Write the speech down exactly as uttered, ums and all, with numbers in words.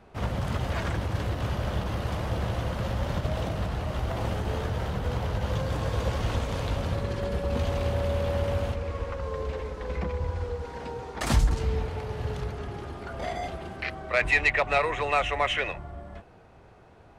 Противник обнаружил нашу машину.